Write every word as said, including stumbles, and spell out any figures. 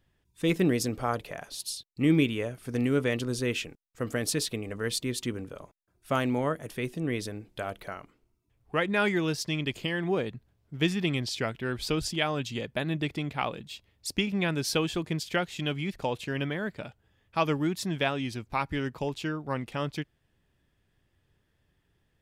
Faith and Reason Podcasts, new media for the new evangelization from Franciscan University of Steubenville. Find more at faith and reason dot com. Right now you're listening to Karen Wood, visiting instructor of sociology at Benedictine College, speaking on the social construction of youth culture in America, how the roots and values of popular culture run counter